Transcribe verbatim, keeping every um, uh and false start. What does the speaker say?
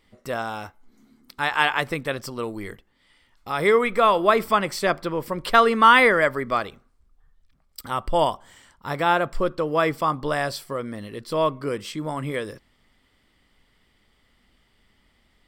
Uh, I, I, I think that it's a little weird. Uh, here we go. Wife unacceptable from Kelly Meyer, everybody. Uh, Paul, I got to put the wife on blast for a minute. It's all good. She won't hear this.